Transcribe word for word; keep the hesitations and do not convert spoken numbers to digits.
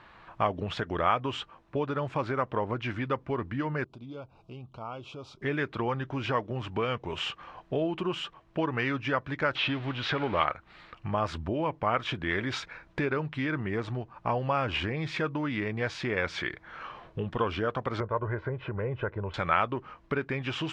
Alguns segurados poderão fazer a prova de vida por biometria em caixas eletrônicos de alguns bancos, outros por meio de aplicativo de celular. Mas boa parte deles terão que ir mesmo a uma agência do I N S S. Um projeto apresentado recentemente aqui no Senado pretende suspender